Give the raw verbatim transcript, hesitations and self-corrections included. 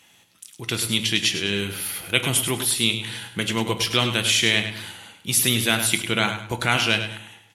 uczestniczyć w rekonstrukcji, będzie mogło przyglądać się inscenizacji, która pokaże